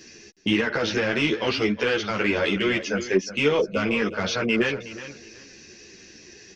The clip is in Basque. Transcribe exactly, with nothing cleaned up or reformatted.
Irakasleari oso interesgarria iruditzen zaizkio Daniel Cassanyren